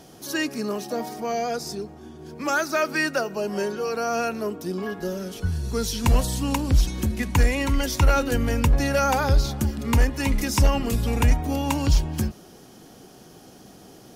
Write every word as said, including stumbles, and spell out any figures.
Sei que não está fácil, mas a vida vai melhorar, não te iludas com esses moços que têm mestrado em mentiras, mentem que são muito ricos.